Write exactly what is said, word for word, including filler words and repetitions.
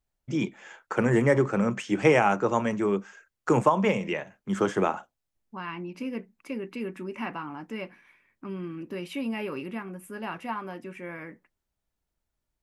地，可能人家就可能匹配啊，各方面就更方便一点，你说是吧？哇，你这个这个这个主意太棒了，对，嗯，对，是应该有一个这样的资料，这样的就是